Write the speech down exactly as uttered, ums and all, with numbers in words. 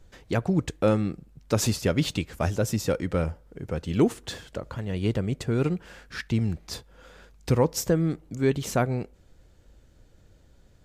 Ja gut, ähm, das ist ja wichtig, weil das ist ja über, über die Luft, da kann ja jeder mithören, stimmt. Trotzdem würde ich sagen,